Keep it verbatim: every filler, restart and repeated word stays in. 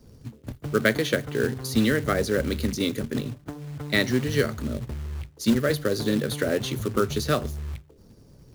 Rebecca Schechter, Senior Advisor at McKinsey and Company. Andrew DiGiacomo, Senior Vice President of Strategy for Purchase Health.